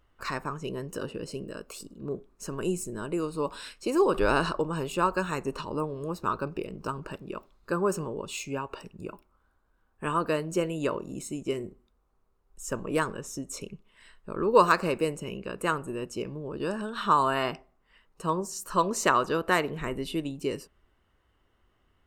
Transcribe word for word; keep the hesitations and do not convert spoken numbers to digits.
开放性跟哲学性的题目。什么意思呢？例如说，其实我觉得我们很需要跟孩子讨论我们为什么要跟别人当朋友，跟为什么我需要朋友，然后跟建立友谊是一件什么样的事情。如果它可以变成一个这样子的节目，我觉得很好耶，从从小就带领孩子去理解